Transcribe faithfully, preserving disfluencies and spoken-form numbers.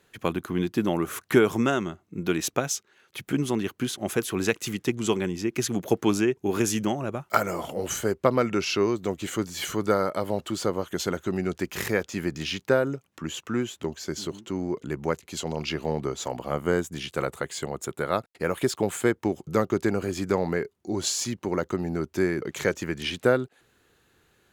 Tu parles de communauté dans le cœur même de l'espace. Tu peux nous en dire plus en fait sur les activités que vous organisez? Qu'est-ce que vous proposez aux résidents là-bas? Alors, on fait pas mal de choses. Donc, il faut, il faut avant tout savoir que c'est la communauté créative et digitale, plus plus. Donc, c'est mmh. surtout les boîtes qui sont dans le giron de Sambre-Invest, Digital Attraction, et cetera. Et alors, qu'est-ce qu'on fait pour, d'un côté, nos résidents, mais aussi pour la communauté créative et digitale?